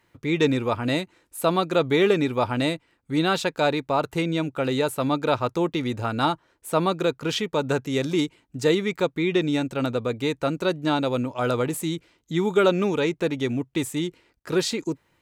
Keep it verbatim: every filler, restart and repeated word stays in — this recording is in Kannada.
ಪೀಡೆ ನಿರ್ವಹಣೆ, ಸಮಗ್ರ ಬೇಳೆ ನಿರ್ವಹಣೆ, ವಿನಾಶಕಾರಿ ಪಾರ್ಥೇನಿಯಂ ಕಳೆಯ ಸಮಗ್ರ ಹತೋಟಿ ವಿಧಾನ, ಸಮಗ್ರ ಕೃಷಿ ಪದ್ಧತಿಯಲ್ಲಿ ಜೈವಿಕ ಪೀಡೆ ನಿಯಂತ್ರಣದ ಬಗ್ಗೆ ತಂತ್ರಜ್ಞಾನವನ್ನು ಅಳವಡಿಸಿ ಇವುಗಳನ್ನೂ ರೈತರಿಗೆ ಮುಟ್ಟಿಸಿ ಕೃಷಿ ಉತ್